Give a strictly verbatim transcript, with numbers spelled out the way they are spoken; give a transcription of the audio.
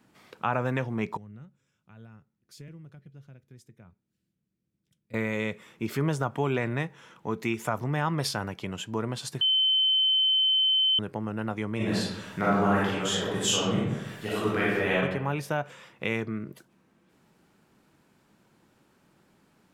Άρα δεν έχουμε εικόνα, αλλά ξέρουμε κάποια από τα χαρακτηριστικά. Ε, οι φήμες να πω λένε ότι θα δούμε άμεσα ανακοίνωση. Μπορεί μέσα στη τον επόμενο ένα-δύο μήνες να δούμε ανακοίνωση από τη Sony για αυτό το περιφερειακό και μάλιστα. Ε,